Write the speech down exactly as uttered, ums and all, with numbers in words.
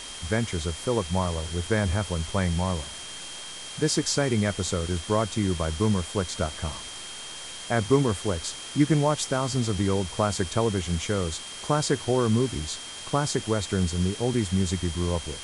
Adventures of Philip Marlowe with Van Heflin playing Marlowe. This exciting episode is brought to you by Boomer Flix dot com. At Boomer Flix, you can watch thousands of the old classic television shows, classic horror movies, classic westerns and the oldies music you grew up with.